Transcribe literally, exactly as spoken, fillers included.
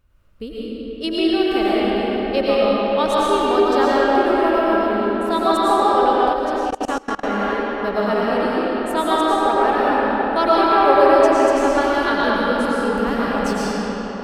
Immunotherapy ଏବଂ ଅସ୍ଥି ମଜ୍ଜା ସମସ୍ତ ଉପଲବ୍ଧ ଚିକିତ୍ସା ବ୍ୟବହାର କରି ସମସ୍ତ ପ୍ରକାର କର୍କଟ ରୋଗର ଚିକିତ୍ସା ପାଇଁ ଆଧୁନିକ ସୁବିଧା ରହିଛି।